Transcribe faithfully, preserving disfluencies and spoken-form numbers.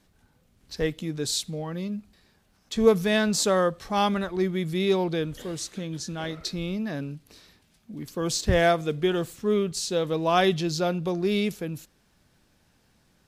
take you this morning. Two events are prominently revealed in First Kings nineteen, and we first have the bitter fruits of Elijah's unbelief, and